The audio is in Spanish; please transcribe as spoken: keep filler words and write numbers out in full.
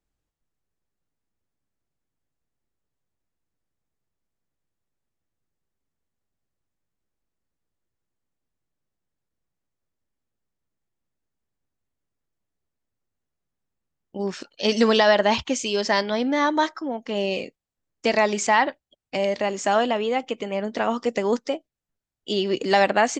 Uf, eh, lo- la verdad es que sí, o sea, no hay nada más como que de realizar, eh, realizado de la vida que tener un trabajo que te guste. Y la verdad, si